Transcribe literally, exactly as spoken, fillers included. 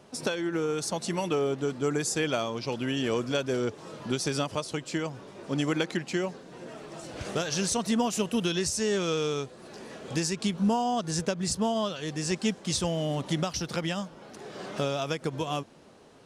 Tu as eu le sentiment de, de, de laisser là aujourd'hui, au-delà de, de ces infrastructures, au niveau de la culture? Bah, j'ai le sentiment surtout de laisser euh, des équipements, des établissements et des équipes qui, sont, qui marchent très bien, euh, avec un